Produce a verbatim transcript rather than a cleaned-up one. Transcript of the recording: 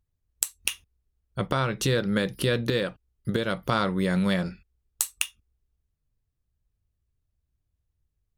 Aparacel med ki adek bedo apar wiye angwen.